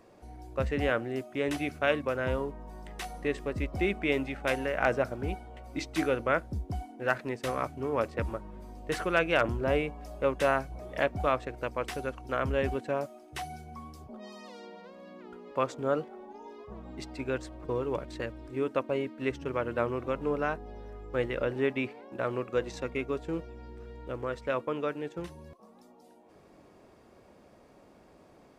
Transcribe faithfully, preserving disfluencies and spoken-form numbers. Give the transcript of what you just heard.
कसरी हामीले PNG file बनायौं त्यसपछि त्यही पीएनजी फाइललाई आज हामी स्टिकरमा राख्ने छौं आफ्नो WhatsAppमा। त्यसको लागि हामीलाई एउटा एपको आवश्यकता पर्छ जसको नाम रहेको छ पर्सनल स्टिकर्स फर WhatsApp। यो तपाई प्ले स्टोरबाट डाउनलोड गर्नु होला। मैले अलरेडी डाउनलोड गरिसकेको छु र म यसलाई ओपन गर्ने छु।